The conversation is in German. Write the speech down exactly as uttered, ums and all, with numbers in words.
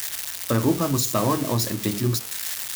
Europa muss Bauern aus Entwicklungs